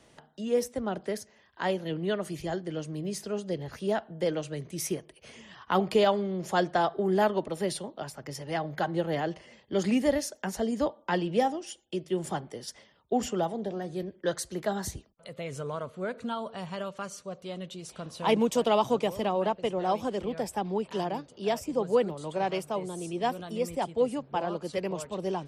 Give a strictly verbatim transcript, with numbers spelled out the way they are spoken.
Y este martes hay reunión oficial de los ministros de Energía de los veintisiete. Aunque aún falta un largo proceso hasta que se vea un cambio real, los líderes han salido aliviados y triunfantes. Ursula von der Leyen lo explicaba así. Hay mucho trabajo que hacer ahora, pero la hoja de ruta está muy clara y ha sido bueno lograr esta unanimidad y este apoyo para lo que tenemos por delante.